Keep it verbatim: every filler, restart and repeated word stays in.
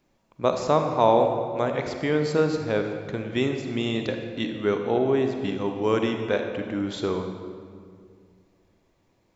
But somehow, my experiences have convinced me that it will always be a worthy bet to do so.